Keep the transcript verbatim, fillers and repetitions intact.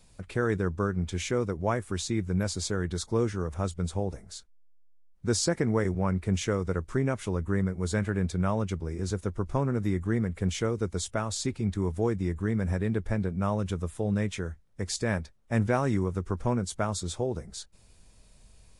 carry their burden to show that wife received the necessary disclosure of husband's holdings. The second way one can show that a prenuptial agreement was entered into knowledgeably is if the proponent of the agreement can show that the spouse seeking to avoid the agreement had independent knowledge of the full nature, extent, and value of the proponent spouse's holdings.